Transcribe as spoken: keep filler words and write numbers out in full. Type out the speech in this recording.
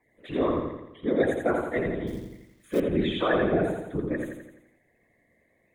Tio, kio estas en vi, sed vi ŝajnas tutesti.